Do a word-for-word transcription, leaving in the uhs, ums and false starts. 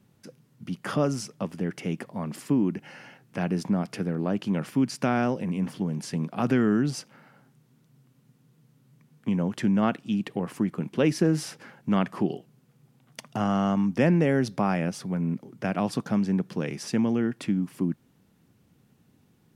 because of their take on food that is not to their liking or food style and influencing others, you know, to not eat or frequent places, not cool. Um, then there's bias when that also comes into play, similar to food.